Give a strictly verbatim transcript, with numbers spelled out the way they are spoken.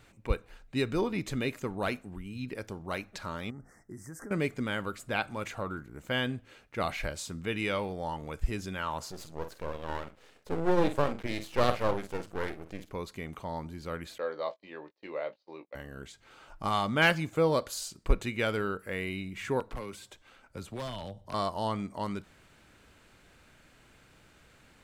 But the ability to make the right read at the right time is just going to make the Mavericks that much harder to defend. Josh has some video along with his analysis of what's going on. It's a really fun piece. Josh always does great with these post-game columns. He's already started off the year with two absolute bangers. Uh, Matthew Phillips put together a short post as well uh, on, on the